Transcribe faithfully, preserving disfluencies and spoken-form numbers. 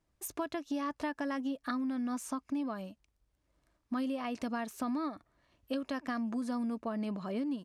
यसपटक यात्राका लागि आउन नसक्ने भएँ। मैले आइतबारसम्म एउटा काम बुझाउनुपर्ने भयो नि।